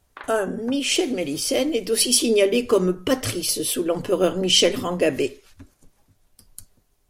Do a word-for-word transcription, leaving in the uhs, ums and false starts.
Un Michel Mélissen est aussi signalé comme patrice sous l'empereur Michel Rangabé.